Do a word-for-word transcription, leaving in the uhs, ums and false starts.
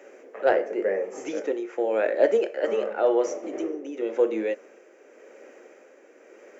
like D twenty four right. I think I think I was eating D twenty four durian.